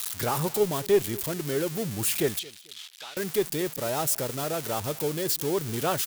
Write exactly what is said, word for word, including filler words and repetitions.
ગ્રાહકો માટે રિફંડ મેળવવું મુશ્કેલ છે, કારણ કે તે પ્રયાસ કરનારા ગ્રાહકોને સ્ટોર નિરાશ